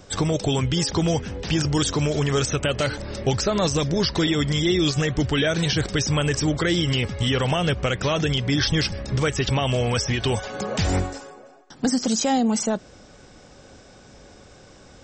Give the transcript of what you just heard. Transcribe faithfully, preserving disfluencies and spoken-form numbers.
Колумбійському, Пітсбурзькому університетах. Оксана Забужко є однією з найпопулярніших письменниць в Україні. Її романи перекладені більш ніж двадцятьма мовами світу. Ми зустрічаємося